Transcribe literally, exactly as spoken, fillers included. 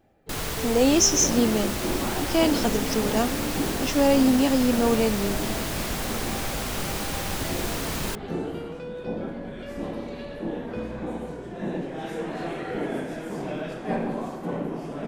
Tenna-yas i Sliman: Akka i nexdem tura, acu ara iniɣ i yimawlan-iw?